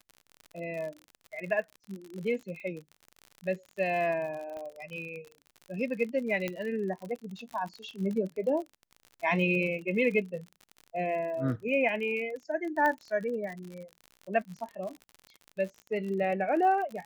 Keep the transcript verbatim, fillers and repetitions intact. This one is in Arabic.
آه يعني بقت مدينة سياحية، بس آه يعني رهيبة جدا. يعني أنا الحاجات اللي بشوفها على السوشيال ميديا وكده يعني جميلة جدا. آه مم. هي يعني السعودية، أنت عارف السعودية يعني كلها في صحراء، بس ال- العلا يعني